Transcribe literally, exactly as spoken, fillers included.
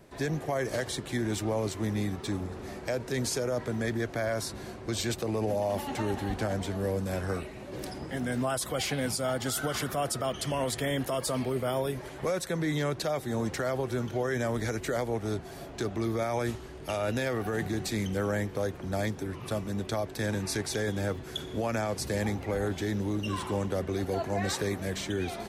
Didn't quite execute as well as we needed to. Had things set up and maybe a pass was just a little off two or three times in a row, and that hurt. And then last question is uh, just what's your thoughts about tomorrow's game, thoughts on Blue Valley? Well, it's going to be, you know, tough. You know, we traveled to Emporia, now we got to travel to, to Blue Valley. Uh, and they have a very good team. They're ranked like ninth or something in the top ten in six A, and they have one outstanding player, Jaden Wooten, who's going to, I believe, Oklahoma State next year.